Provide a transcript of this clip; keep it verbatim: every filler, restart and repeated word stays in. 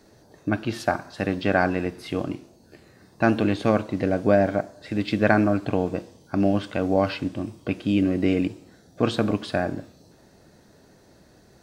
Ma chissà se reggerà alle elezioni. Tanto le sorti della guerra si decideranno altrove, a Mosca e Washington, Pechino e Delhi, forse a Bruxelles.